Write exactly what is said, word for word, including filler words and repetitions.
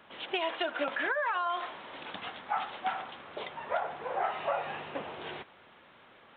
That's a good girl.